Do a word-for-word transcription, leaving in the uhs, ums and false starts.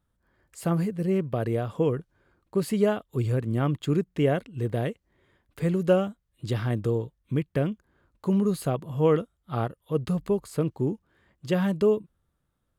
ᱥᱟᱣᱦᱮᱫ ᱨᱮ ᱵᱟᱨᱭᱟ ᱦᱚᱲ ᱠᱩᱥᱤᱭᱟᱜ ᱩᱭᱦᱟᱹᱨ ᱧᱟᱢ ᱪᱩᱨᱤᱛ ᱛᱮᱭᱟᱨ ᱞᱮᱫᱟᱭ ᱯᱷᱮᱞᱩᱫᱟ, ᱡᱟᱦᱟᱸᱭ ᱫᱚ ᱢᱤᱫᱴᱟᱝ ᱠᱩᱢᱲᱩ ᱥᱟᱵ ᱦᱚᱲ, ᱟᱨ ᱚᱫᱫᱷᱟᱯᱚᱠ ᱥᱚᱝᱠᱩ, ᱡᱟᱦᱟᱸᱭ ᱫᱚ